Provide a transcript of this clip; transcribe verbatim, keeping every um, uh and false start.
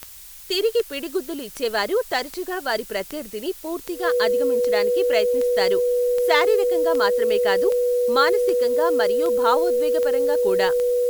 తిరిగి పిడిగుద్దులు ఇచ్చేవారు తరచుగా వారి ప్రత్యర్థిని పూర్తిగా అధిగమించడానికి ప్రయత్నిస్తారు, శారీరకంగా మాత్రమే కాదు, మానసికంగా మరియు భావోద్వేగపరంగా కూడా.